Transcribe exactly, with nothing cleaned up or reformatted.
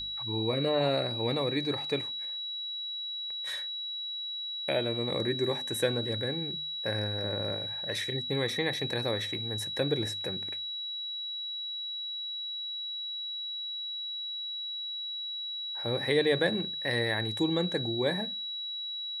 هو انا هو انا اوريدي رحت لهم. فعلا انا اوريدي رحت سنه اليابان، آه ألفين واتنين وعشرين ألفين وتلاتة وعشرين من سبتمبر لسبتمبر. هو- هي اليابان، آه يعني طول ما انت جواها